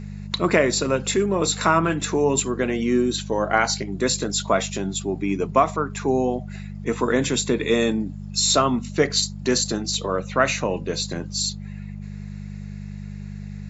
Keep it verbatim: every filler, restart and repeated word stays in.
Okay, so the two most common tools we're going to use for asking distance questions will be the buffer tool if we're interested in some fixed distance or a threshold distance,